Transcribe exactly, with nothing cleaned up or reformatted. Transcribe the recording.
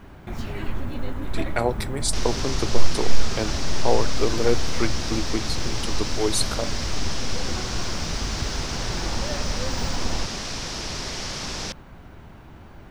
The alchemist opened the bottle and poured the lead liquid into the boy's cup.